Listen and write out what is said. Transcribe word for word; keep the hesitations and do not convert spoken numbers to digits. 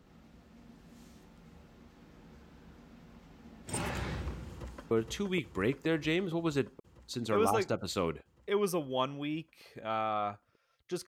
A two-week break there, James? What was it since our last like, episode? It was a one week, uh, just